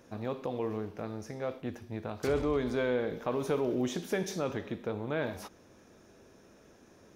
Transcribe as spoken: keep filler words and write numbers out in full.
아니었던 걸로 일단은 생각이 듭니다. 그래도 이제 가로 세로 오십 센티미터나 됐기 때문에